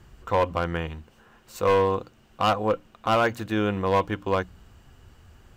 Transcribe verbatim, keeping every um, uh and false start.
called by main. So I, what I like to do, and a lot of people like